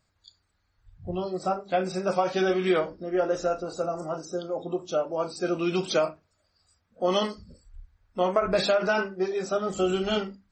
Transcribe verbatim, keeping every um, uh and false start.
Bunu insan kendisinde fark edebiliyor. Nebi Aleyhisselatü Vesselam'ın hadislerini okudukça, bu hadisleri duydukça, onun normal beşerden bir insanın sözünün